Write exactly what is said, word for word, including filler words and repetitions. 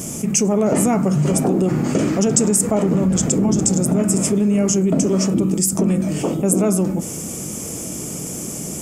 Відчувала запах просто до, вже через пару днів, може через двадцять хвилин я вже відчула, що то трісконить. Я зразу